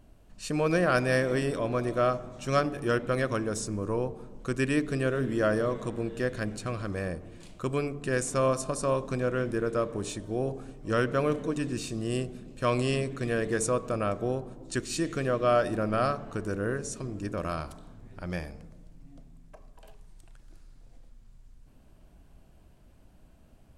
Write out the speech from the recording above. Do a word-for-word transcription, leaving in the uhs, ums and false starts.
시몬의 아내의 어머니가 중한 열병에 걸렸으므로 그들이 그녀를 위하여 그분께 간청하매 그분께서 서서 그녀를 내려다보시고 열병을 꾸짖으시니 병이 그녀에게서 떠나고 즉시 그녀가 일어나 그들을 섬기더라. 아멘.